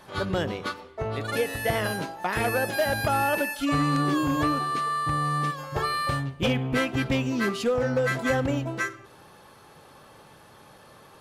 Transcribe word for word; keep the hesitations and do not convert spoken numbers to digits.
the money. Let's get down and fire up that barbecue. Here, piggy, piggy, you sure look yummy.